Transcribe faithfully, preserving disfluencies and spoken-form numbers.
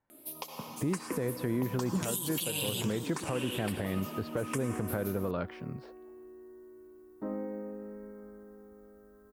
These states are usually targeted by both major party campaigns, especially in competitive elections.